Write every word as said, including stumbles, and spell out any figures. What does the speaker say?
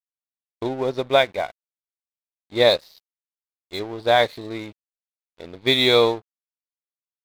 who was a black guy. Yes, it was actually in the video